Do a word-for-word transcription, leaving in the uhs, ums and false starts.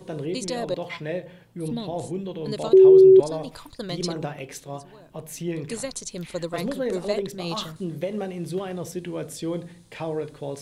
dann reden wir aber doch schnell über ein paar hundert oder ein paar tausend Dollar, die man da extra erzielen kann. Das muss man jetzt allerdings beachten, wenn man in so einer Situation Covered Calls